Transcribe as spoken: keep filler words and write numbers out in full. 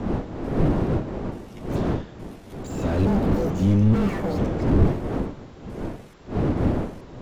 Салют, Дим.